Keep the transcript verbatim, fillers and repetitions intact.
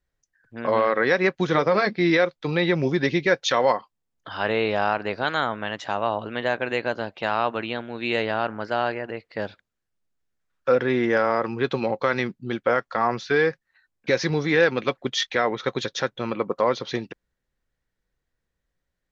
हम्म हम्म। और यार ये पूछ रहा था ना कि यार तुमने ये मूवी देखी क्या, चावा? अरे यार देखा ना, मैंने छावा हॉल में जाकर देखा था। क्या बढ़िया मूवी है यार, मजा आ गया देखकर। अरे यार मुझे तो मौका नहीं मिल पाया काम से। कैसी मूवी है, मतलब कुछ क्या उसका कुछ अच्छा तो मतलब बताओ सबसे।